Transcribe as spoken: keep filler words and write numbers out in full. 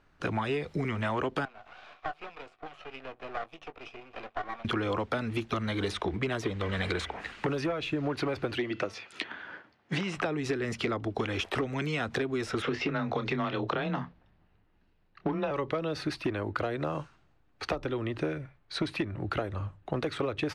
Tema e Uniunea Europeană. Aflăm răspunsurile de la vicepreședintele Parlamentului European, Victor Negrescu. Bine ați venit, domnule Negrescu. Bună ziua și mulțumesc pentru invitație. Vizita lui Zelenski la București. România trebuie să susțină în continuare Ucraina? Uniunea Europeană susține Ucraina, Statele Unite susțin Ucraina. Contextul acesta